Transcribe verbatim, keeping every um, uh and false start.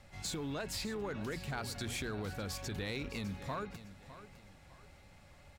So let's hear what Rick has to share with us today in part